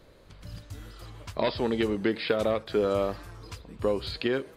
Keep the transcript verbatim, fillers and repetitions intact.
I also want to give a big shout out to uh, bro Skip.